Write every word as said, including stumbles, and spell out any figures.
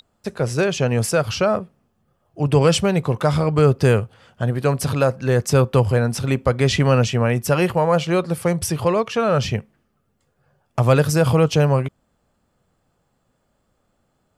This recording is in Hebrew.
זה כזה שאני עושה עכשיו, הוא דורש ממני כל כך הרבה יותר. אני פתאום צריך לייצר תוכן, אני צריך להיפגש עם אנשים, אני צריך ממש להיות לפעמים פסיכולוג של אנשים. אבל איך זה יכול להיות שאני מרגיש?